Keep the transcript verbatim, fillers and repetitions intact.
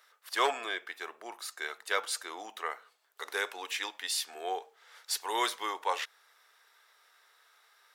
В темное петербургское октябрьское утро, когда я получил письмо с просьбой пожаловать